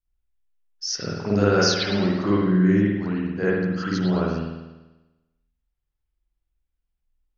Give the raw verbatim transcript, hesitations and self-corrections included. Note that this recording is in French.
Sa condamnation est commuée pour une peine de prison à vie.